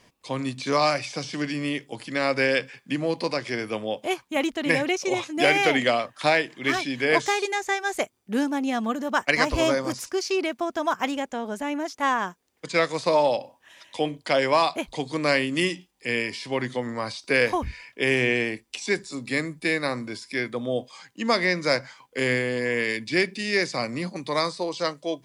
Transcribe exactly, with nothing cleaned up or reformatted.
こんにちは。久しぶりに沖縄でリモートだけれども、え、やりとりが嬉しいですね。やりとりがはい嬉しいです、はい、お帰りなさいませ。ルーマニア、モルドバ、大変美しいレポートもありがとうございました。こちらこそ今回は国内に、えー、絞り込みまして、えー、季節限定なんですけれども、今現在、えー、ジェーティーエー さん、日本トランスオーシャン航